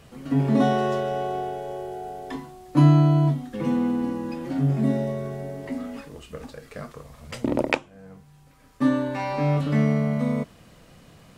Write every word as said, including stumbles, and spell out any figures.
Also better take the cap off. Um,